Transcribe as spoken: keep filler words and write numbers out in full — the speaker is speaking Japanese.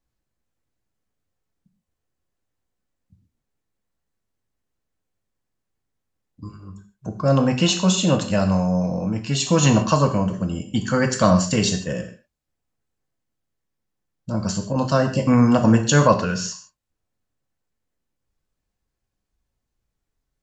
うん、僕あの、メキシコシティの時あの、メキシコ人の家族のとこにいっかげつかんステイしてて、なんかそこの体験、うん、なんかめっちゃ良かったです。